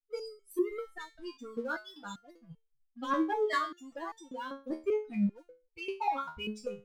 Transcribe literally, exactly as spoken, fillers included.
તે સૂર્ય સાથે જોડવાની બાબતને માંગલ નામ જુદા જુદા ગદ્ય ખંડો ટેકો આપે છે.